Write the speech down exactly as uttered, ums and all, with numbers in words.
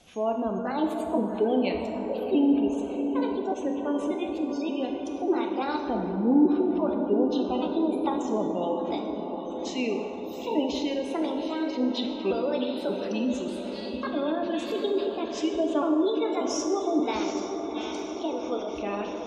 forma mais espontânea, simples, para que você possa decidir uma data muito importante para quem está à sua volta. Tio, quero encher essa mensagem de flores, sorrisos, palavras significativas ao nível da sua vontade. Quero colocar